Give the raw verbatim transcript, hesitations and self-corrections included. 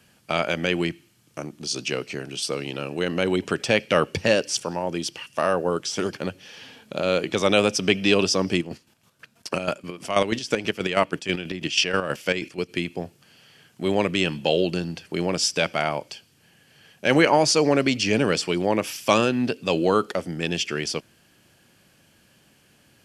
Uh, and may we, um, this is a joke here, just so you know, where may we protect our pets from all these fireworks that are going to, because uh, I know that's a big deal to some people. Uh, but Father, we just thank you for the opportunity to share our faith with people. We want to be emboldened. We want to step out. And we also want to be generous. We want to fund the work of ministry. So